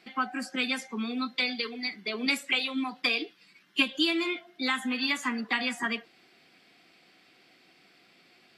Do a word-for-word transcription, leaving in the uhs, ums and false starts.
Cuatro estrellas como un hotel de una, de una estrella, un hotel, que tienen las medidas sanitarias adecuadas.